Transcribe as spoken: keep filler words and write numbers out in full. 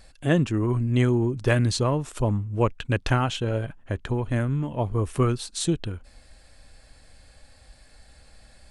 Andrew knew Denisov from what Natasha had told him of her first suitor.